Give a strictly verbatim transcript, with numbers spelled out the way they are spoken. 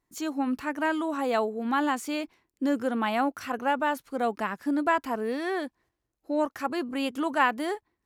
से हमथाग्रा लहायाव हमालासे नोगोरमायाव खारग्रा बासफोराव गाखोनो बाथारो। हरखाबै ब्रेकल' गादो।